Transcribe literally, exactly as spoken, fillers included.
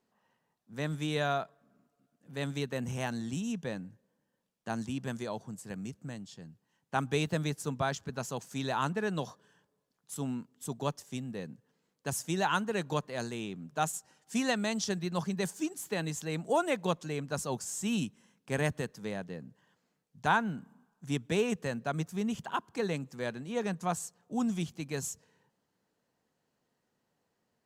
Wenn wir, wenn wir den Herrn lieben, dann lieben wir auch unsere Mitmenschen. Dann beten wir zum Beispiel, dass auch viele andere noch zum, zu Gott finden. Dass viele andere Gott erleben. Dass viele Menschen, die noch in der Finsternis leben, ohne Gott leben, dass auch sie gerettet werden. Dann wir beten, damit wir nicht abgelenkt werden, irgendwas Unwichtiges